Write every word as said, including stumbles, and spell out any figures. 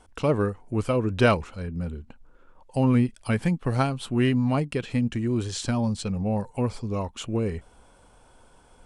Clever, without a doubt, I admitted. Only, I think perhaps we might get him to use his talents in a more orthodox way.